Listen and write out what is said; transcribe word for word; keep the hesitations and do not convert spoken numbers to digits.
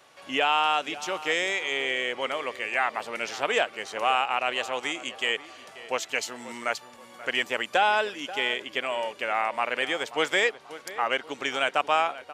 Y ha dicho que, eh, bueno, lo que ya más o menos se sabía, que se va a Arabia Saudí y que, pues, que es una experiencia vital y que, y que no queda más remedio después de haber cumplido una etapa